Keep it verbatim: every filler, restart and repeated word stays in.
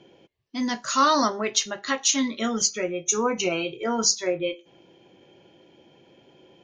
In the column which McCutcheon illustrated, George Ade illustrated